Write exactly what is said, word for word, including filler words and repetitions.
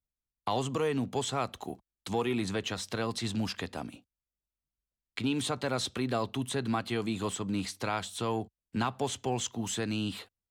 a ozbrojenú posádku tvorili zväčša strelci s mušketami. K ním sa teraz pridal tucet Matejových osobných strážcov, napospol skúsených